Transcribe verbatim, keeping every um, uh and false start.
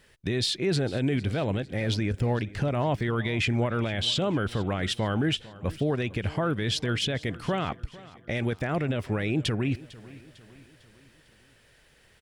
This isn't a new development, as the authority cut off irrigation water last summer for rice farmers before they could harvest their second crop. And without enough rain to re